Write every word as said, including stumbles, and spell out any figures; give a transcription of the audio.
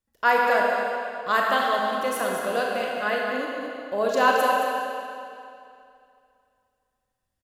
आयकात, आतां हांव कितें सांगतलों तें आयकून अजाप जाता.